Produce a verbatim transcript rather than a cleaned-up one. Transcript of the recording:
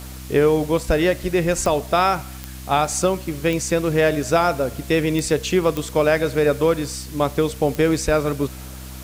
Eu gostaria aqui de ressaltar a ação que vem sendo realizada, que teve iniciativa dos colegas vereadores Matheus Pompeu e César Bussolini,